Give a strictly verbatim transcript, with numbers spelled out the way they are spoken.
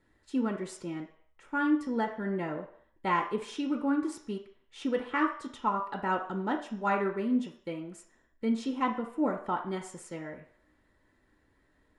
you understand, trying to let her know that if she were going to speak, she would have to talk about a much wider range of things than she had before thought necessary.